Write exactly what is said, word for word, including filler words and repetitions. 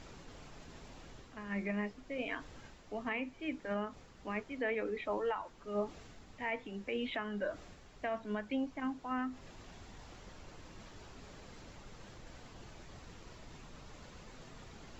啊，原来是这样。我还记得，我还记得有一首老歌，它还挺悲伤的，叫什么《丁香花》。